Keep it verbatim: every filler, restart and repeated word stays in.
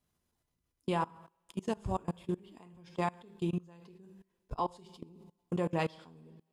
Ja, dies erfordert natürlich eine verstärkte gegenseitige Beaufsichtigung und der Gleichrangigen.